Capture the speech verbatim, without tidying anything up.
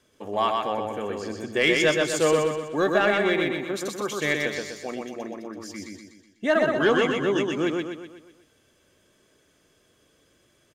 of Locked On Phillies. In today's episode, we're evaluating Cristopher Sanchez's twenty twenty-three season. He had a really, really good